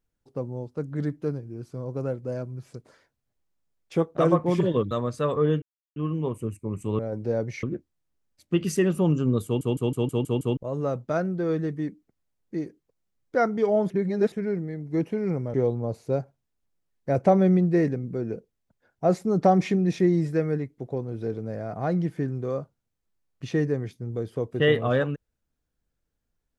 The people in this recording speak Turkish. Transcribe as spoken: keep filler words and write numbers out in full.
Soğukta moğukta gripten ölüyorsun. O kadar dayanmışsın. Çok Ha bak, garip bir o da şey. olurdu ama mesela öyle bir durum da o söz konusu olur. Herhalde ya bir şey. Peki senin sonucun nasıl oldu? Sol, sol, sol, sol, sol, sol. Valla ben de öyle bir bir ben bir on de sürür müyüm? Götürürüm her şey olmazsa. Ya tam emin değilim böyle. Aslında tam şimdi şeyi izlemelik bu konu üzerine ya. Hangi filmdi o? Bir şey demiştin böyle sohbetin Şey, I başında. am